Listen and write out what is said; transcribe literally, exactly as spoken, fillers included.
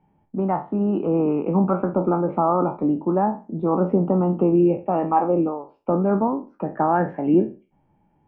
Mira, sí, eh, es un perfecto plan de sábado las películas. Yo recientemente vi esta de Marvel, los Thunderbolts, que acaba de salir.